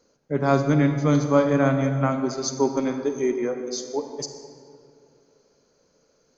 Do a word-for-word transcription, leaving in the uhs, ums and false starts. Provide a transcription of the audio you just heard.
It has been influenced by Iranian languages spoken in the area, espo-